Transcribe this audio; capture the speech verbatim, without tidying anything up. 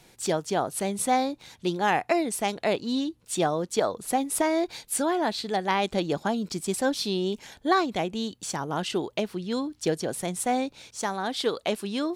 九九三三零二二三二一九九三三。此外，老师的 LINE 也欢迎直接搜寻 LINE 的 I D 小老鼠 F U 九九三三，小老鼠 F U